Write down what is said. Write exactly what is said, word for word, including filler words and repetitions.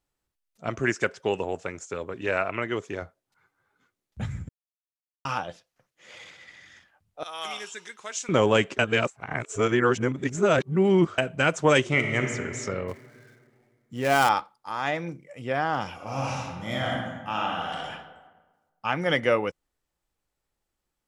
I'm pretty skeptical of the whole thing still, but yeah, I'm gonna go with yeah. God. Uh, I mean, it's a good question though. Like at the so the original that's what I can't answer. So yeah, I'm yeah. Oh man, uh, I'm gonna go with